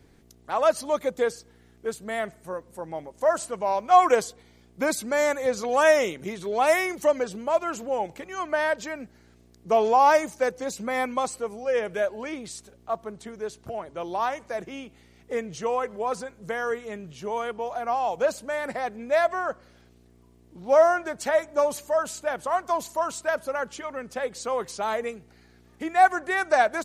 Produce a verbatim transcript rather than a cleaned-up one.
Now let's look at this, this man for, for a moment. First of all, notice this man is lame. He's lame from his mother's womb. Can you imagine the life that this man must have lived, at least up until this point? The life that he enjoyed wasn't very enjoyable at all. This man had never learned to take those first steps. Aren't those first steps that our children take so exciting? He never did that. This